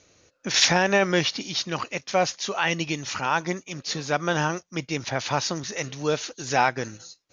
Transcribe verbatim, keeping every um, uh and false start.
Ferner möchte ich noch etwas zu einigen Fragen im Zusammenhang mit dem Verfassungsentwurf sagen.